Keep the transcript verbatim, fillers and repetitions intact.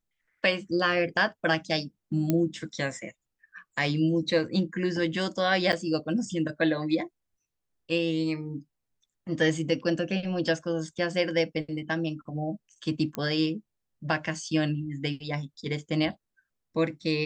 Pues la verdad, por aquí hay mucho que hacer. Hay muchos, incluso yo todavía sigo conociendo Colombia. eh, entonces, si te cuento que hay muchas cosas que hacer, depende también como qué tipo de vacaciones, de viaje quieres tener,